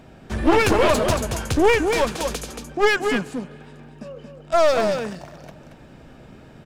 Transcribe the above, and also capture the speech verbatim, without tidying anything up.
Winford! Winford! Winford!